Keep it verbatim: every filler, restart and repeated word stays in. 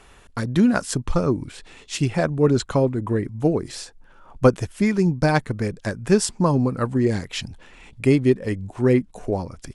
I do not suppose she had what is called a great voice, but the feeling back of it at this moment of reaction gave it a great quality.